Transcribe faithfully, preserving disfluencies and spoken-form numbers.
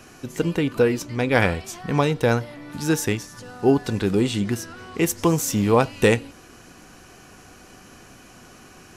de trinta e três megahertz, memória interna dezesseis ou trinta e dois gigas, expansível até